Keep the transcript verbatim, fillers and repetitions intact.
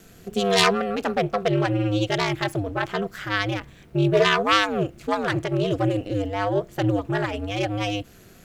จริงๆแล้วมันไม่จำเป็นต้องเป็นวันนี้ก็ได้ค่ะสมมติว่าถ้าลูกค้าเนี่ยมีเวลาว่างช่วงหลังจากนี้หรือวันอื่นๆแล้วสะดวกเมื่อไหร่เงี้ยยังไง